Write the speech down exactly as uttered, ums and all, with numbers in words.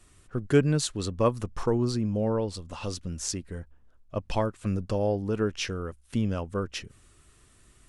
Her goodness was above the prosy morals of the husband-seeker, apart from the dull literature of female virtue.